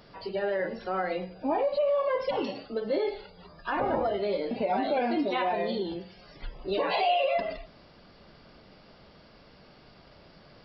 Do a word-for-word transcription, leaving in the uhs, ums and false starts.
together. I'm sorry. Why didn't you know my teeth? But this, I don't know what it is. Okay, I'm starting it's in to Japanese. Yeah.